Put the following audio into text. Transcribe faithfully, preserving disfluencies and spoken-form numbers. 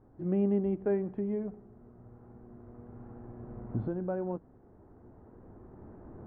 mean anything to you? Does anybody want